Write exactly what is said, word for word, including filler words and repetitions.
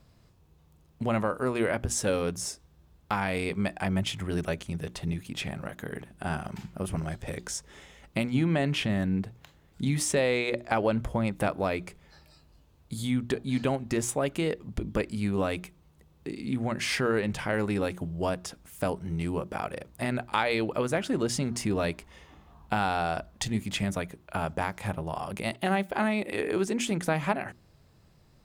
one of our earlier episodes, I, I mentioned really liking the Tanuki-chan record. Um, that was one of my picks. And you mentioned, you say at one point that, like, you d- you don't dislike it, but, but you, like, you weren't sure entirely, like, what felt new about it. And I, I was actually listening to, like, uh, Tanuki-chan's, like, uh, back catalog. And, and, I, and I it was interesting because I hadn't